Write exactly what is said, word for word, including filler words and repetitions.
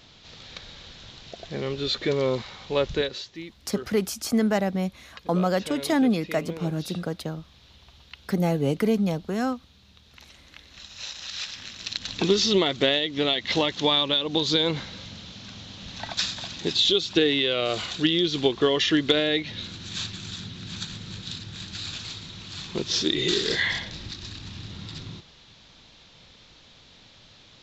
제프리 지치는 바람에 엄마가 쫓아오는 일까지 벌어진 거죠. 그날 왜 그랬냐고요? This is my bag that I collect wild edibles in. It's just a uh, reusable grocery bag. Let's see here.